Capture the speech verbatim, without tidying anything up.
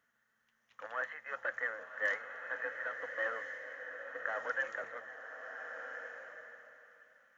Como ese idiota que, que ahí hace tanto pedo, se cagó en el calzón.